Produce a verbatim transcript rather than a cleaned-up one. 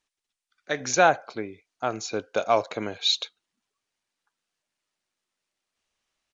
"Exactly," answered the alchemist.